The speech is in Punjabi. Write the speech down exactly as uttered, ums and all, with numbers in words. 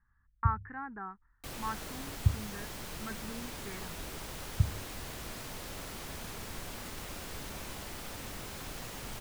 ਆਖਰਾਂ ਦਾ ਮਾਸੂਮ ਸੁੰਦਰ ਮਜ਼ਲੂਮ ਚਿਹਰਾ।